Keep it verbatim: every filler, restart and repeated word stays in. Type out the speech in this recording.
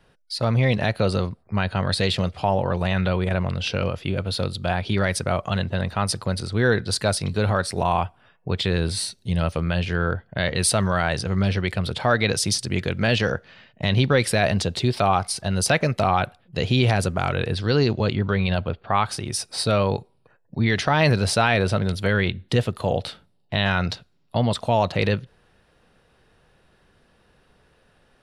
So I'm hearing echoes of my conversation with Paul Orlando. We had him on the show a few episodes back. He writes about unintended consequences. We were discussing Goodhart's law, which is, you know, if a measure uh, is summarized, if a measure becomes a target, it ceases to be a good measure. And he breaks that into two thoughts. And the second thought that he has about it is really what you're bringing up with proxies. So what you're trying to decide is something that's very difficult and almost qualitative.